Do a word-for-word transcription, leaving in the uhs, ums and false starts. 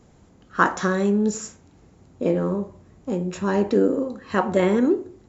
hard times you know and try to help them